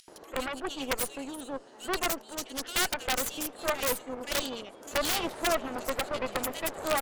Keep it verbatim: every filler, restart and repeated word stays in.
про майбутнє Євросоюзу, вибори в Сполучених Штатах та російську агресію в Україні. Вони із кожним, хто заходить до мистецтва,